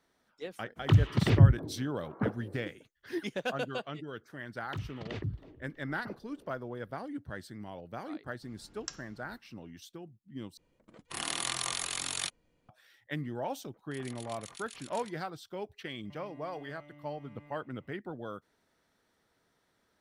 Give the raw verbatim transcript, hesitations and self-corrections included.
I, I get to start at zero every day under under a transactional, and and that includes, by the way, a value pricing model. Value right. pricing is still transactional. You're still, you know, and you're also creating a lot of friction. Oh, you had a scope change. Oh, well, we have to call the Department of Paperwork.